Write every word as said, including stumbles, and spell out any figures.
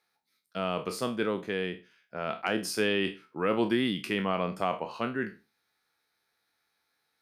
uh, but some did okay. Uh, I'd say Rebel D came out on top one hundred